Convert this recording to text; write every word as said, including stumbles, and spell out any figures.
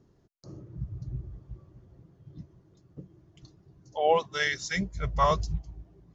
Or they think about